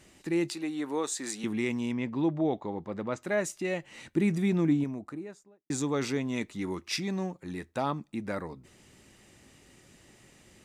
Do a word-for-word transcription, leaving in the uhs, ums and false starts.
встретили его с изъявлениями глубокого подобострастия, придвинули ему кресло из уважения к его чину, летам и дороду.